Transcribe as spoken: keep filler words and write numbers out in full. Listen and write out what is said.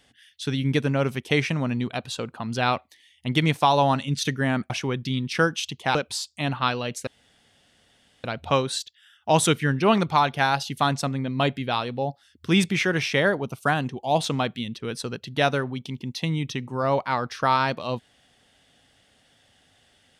so that you can get the notification when a new episode comes out. And give me a follow on Instagram, Joshua Dean Church, to catch clips and highlights that, that I post. Also, if you're enjoying the podcast, you find something that might be valuable, please be sure to share it with a friend who also might be into it so that together we can continue to grow our tribe of